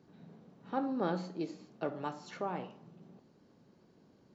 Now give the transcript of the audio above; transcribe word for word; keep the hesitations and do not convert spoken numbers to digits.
Hummus IS A must Try